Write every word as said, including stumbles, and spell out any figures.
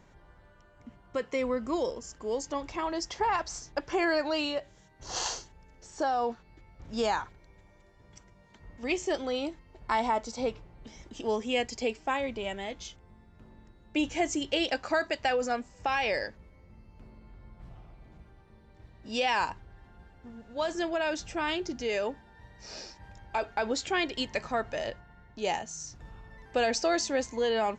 But they were ghouls. Ghouls don't count as traps, apparently. So, yeah. Recently, I had to take, well, he had to take fire damage because he ate a carpet that was on fire. Yeah. Wasn't what I was trying to do. I, I was trying to eat the carpet, yes. But our sorceress lit it on